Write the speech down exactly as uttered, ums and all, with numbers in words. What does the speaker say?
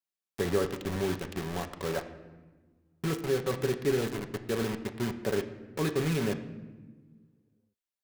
ja joitakin muitakin matkoja. Illustraatiotohtori kirjoitti, että oli kynttäri. Oliko niin, että